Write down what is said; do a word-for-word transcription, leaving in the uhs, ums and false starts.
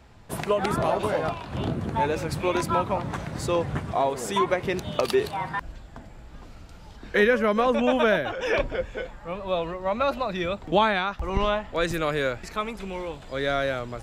Explore this mouth. Yeah, let's explore this mouth. So I'll see you back in a bit. Hey, that's Ramel's move, eh? Well, Ramel's not here. Why, ah? I don't know, eh? Why is he not here? He's coming tomorrow. Oh, yeah, yeah. Must